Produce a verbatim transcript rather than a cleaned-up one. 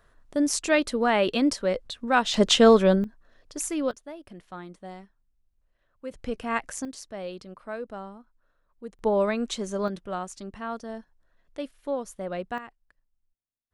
Then straight away into it rush her children, to see what they can find there. With pickaxe and spade and crowbar, with boring chisel and blasting powder, they force their way back.